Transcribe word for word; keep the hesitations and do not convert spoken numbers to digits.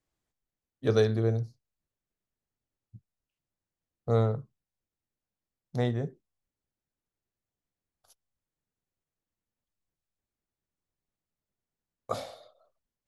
Ya da eldivenin. Ha, neydi?